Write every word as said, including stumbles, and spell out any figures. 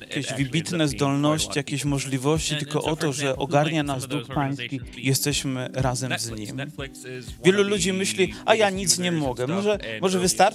jakieś wybitne zdolności, jakieś możliwości, tylko o to, że ogarnia nas Duch Pański, jesteśmy razem z Nim. Wielu ludzi myśli, a ja nic nie mogę, może, może wystarczy